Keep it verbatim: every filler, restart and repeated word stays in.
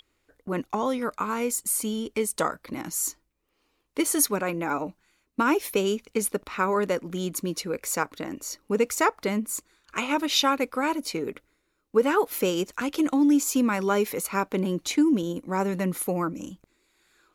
when all your eyes see is darkness. This is what I know. My faith is the power that leads me to acceptance. With acceptance, I have a shot at gratitude. Without faith, I can only see my life as happening to me rather than for me.